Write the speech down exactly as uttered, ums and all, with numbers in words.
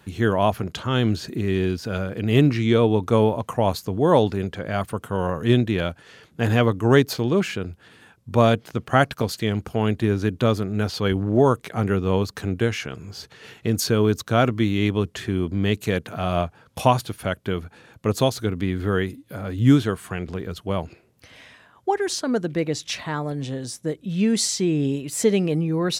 here oftentimes is uh, an N G O will go across the world into Africa or India and have a great solution. But the practical standpoint is it doesn't necessarily work under those conditions. And so it's got to be able to make it uh, cost-effective, but it's also going to be very uh, user-friendly as well. What are some of the biggest challenges that you see sitting in your